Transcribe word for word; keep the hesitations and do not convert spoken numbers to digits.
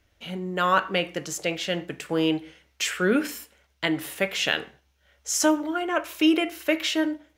cannot make the distinction between truth and fiction. So why not feed it fiction